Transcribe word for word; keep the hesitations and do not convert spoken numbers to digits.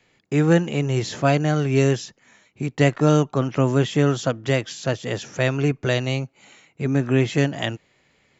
Even in his final years, he tackled controversial subjects such as family planning, immigration, and